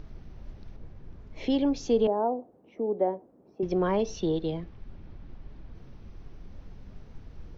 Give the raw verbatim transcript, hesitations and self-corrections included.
фильм сериал чудо седьмая серия